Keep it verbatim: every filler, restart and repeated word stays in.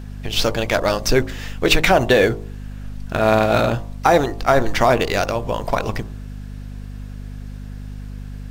you're still going to get round two, which I can do. Uh, I haven't I haven't tried it yet though, but I'm quite looking